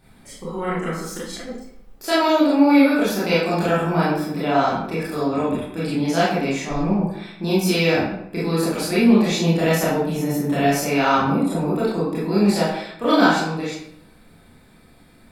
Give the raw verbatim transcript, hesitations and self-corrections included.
Поговоримо про зустрічати. Це можна тому і використати як контраргумент для тих, хто робить подібні закиди, що ну, німці піклуються про свої внутрішні інтереси або бізнес-інтереси, а ми в цьому випадку піклуємося про наші внутрішні